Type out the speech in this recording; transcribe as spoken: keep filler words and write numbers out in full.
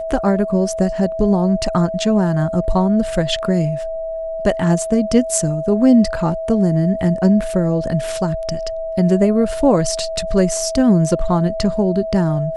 the articles that had belonged to Aunt Joanna upon the fresh grave, but as they did so the wind caught the linen and unfurled and flapped it, and they were forced to place stones upon it to hold it down.